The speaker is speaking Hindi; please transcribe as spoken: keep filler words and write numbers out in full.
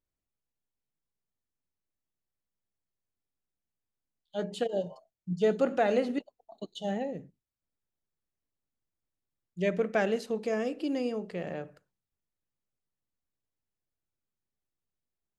अच्छा, जयपुर पैलेस भी तो बहुत अच्छा है। जयपुर पैलेस होके आए कि नहीं होके आए आप?